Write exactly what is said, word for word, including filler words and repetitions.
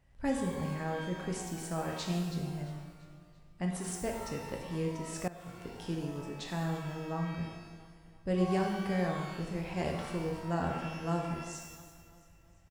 Presently, however, Christie saw a change in him, and suspected that he had discovered that Kitty was a child no longer, but a young girl with her head full of love and lovers.